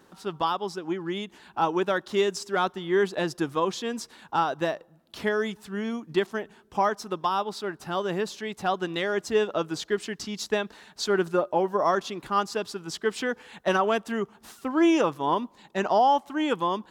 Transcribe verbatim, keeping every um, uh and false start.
of Bibles that we read uh, with our kids throughout the years as devotions uh, that carry through different parts of the Bible, sort of tell the history, tell the narrative of the Scripture, teach them sort of the overarching concepts of the Scripture. And I went through three of them, and all three of them